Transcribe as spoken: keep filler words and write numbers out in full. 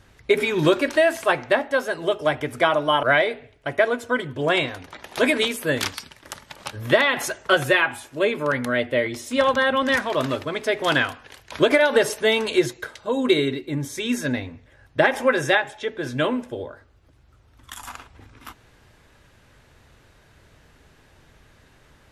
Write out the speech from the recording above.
If you look at this, like, that doesn't look like it's got a lot, right? Like, that looks pretty bland. Look at these things. That's a Zapp's flavoring right there. You see all that on there? Hold on, look, let me take one out. Look at how this thing is coated in seasoning. That's what a Zapp's chip is known for.